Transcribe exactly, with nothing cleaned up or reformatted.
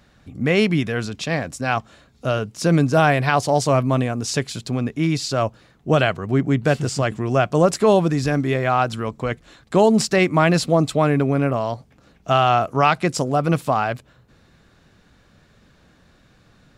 Maybe there's a chance. Now, uh, Simmons, I, and House also have money on the Sixers to win the East, so whatever. We we bet this like roulette. But let's go over these N B A odds real quick. Golden State minus one twenty to win it all. Uh, Rockets eleven to five.